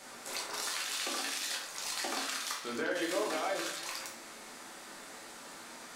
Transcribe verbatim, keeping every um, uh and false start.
So there you go, guys.